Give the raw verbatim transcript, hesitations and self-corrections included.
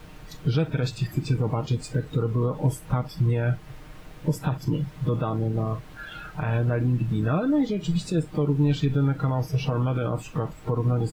że treści chcecie zobaczyć, te, które były ostatnie, ostatnie dodane na, na LinkedIna. No i rzeczywiście jest to również jedyny kanał social media, na przykład w porównaniu z